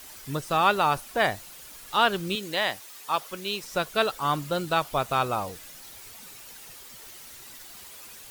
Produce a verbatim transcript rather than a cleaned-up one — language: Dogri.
मसाल आस्तै, हर म्हीनै अपनी सकल आमदन दा पता लाओ।